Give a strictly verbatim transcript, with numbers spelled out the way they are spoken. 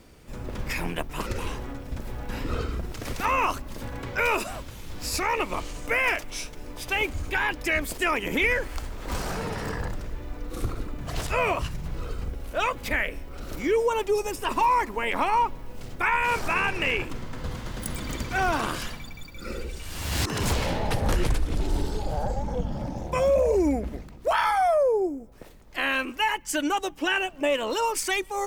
Come to Papa. Oh! Ugh! Son of a bitch! Stay goddamn still, you hear? Ugh! Okay, you wanna do this the hard way, huh? Fine by me! Ugh! Boom! Woo! And that's another planet made a little safer